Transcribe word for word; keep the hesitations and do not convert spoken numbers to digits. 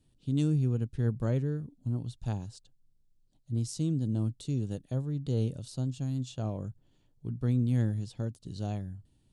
He knew he would appear brighter when it was past, and he seemed to know, too, that every day of sunshine and shower would bring nearer his heart's desire.